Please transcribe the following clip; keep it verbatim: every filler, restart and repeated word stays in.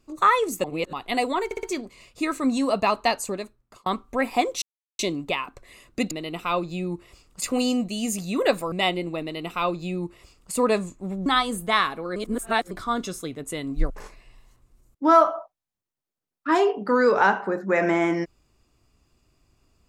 lives that we want. And I wanted to hear from you about that sort of comprehension gap between and how you, between these universe, men and women, and how you sort of recognize that, or in that consciously that's in your... Well, I grew up with women